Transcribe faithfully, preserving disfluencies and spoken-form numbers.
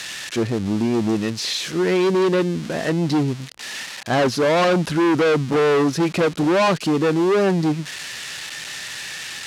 to him leaning and straining and bending, as on through the bowls he kept walking and wending.